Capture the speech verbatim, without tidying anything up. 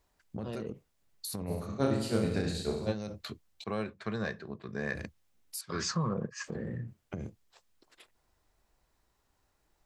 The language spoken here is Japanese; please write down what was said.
全く、はい。その、かかる期間に対してお金がと取られ、取れないってことで、すごあ、い、そうなんですね。はい